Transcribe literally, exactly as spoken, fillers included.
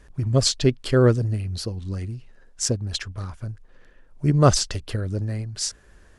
"We must take care of the names, old lady," said Mister Boffin. "We must take care of the names."